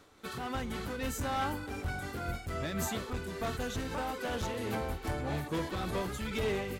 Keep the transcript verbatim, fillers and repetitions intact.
Le travail il connaît ça, même s'il peut tout partager, partager, mon copain portugais.